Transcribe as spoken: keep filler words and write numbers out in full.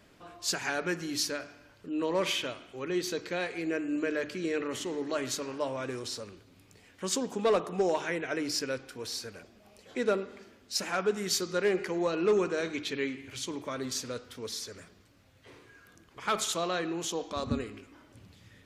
saxaabadiisa nolosha walaysa kaa'inan malakiyan rasuulullaahi sala allahu calayhi wasalam rasuulku malag muu ahayn calayhi salaatu wassalaam idan saxaabadiisa dareenka waa la wadaagi jiray rasuulku calayhi salaatu wassalaam maxaa tusaale aynu soo qaadanayna